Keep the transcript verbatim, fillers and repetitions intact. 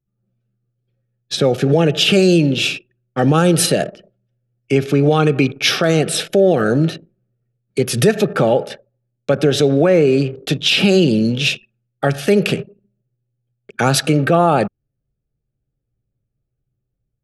So if we want to change our mindset, if we want to be transformed, it's difficult, but there's a way to change our thinking. Asking God